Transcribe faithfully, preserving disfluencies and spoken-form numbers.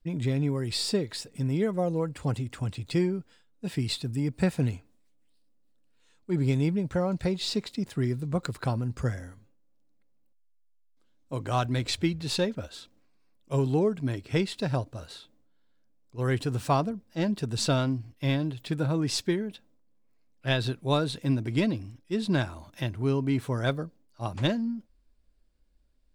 January sixth, in the year of our Lord twenty twenty-two, the Feast of the Epiphany. We begin evening prayer on page sixty-three of the Book of Common Prayer. O God, make speed to save us. O Lord, make haste to help us. Glory to the Father, and to the Son, and to the Holy Spirit, as it was in the beginning, is now, and will be forever. Amen.